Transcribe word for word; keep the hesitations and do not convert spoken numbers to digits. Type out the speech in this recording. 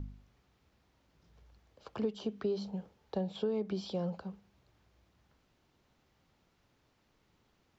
включи песню танцуй обезьянка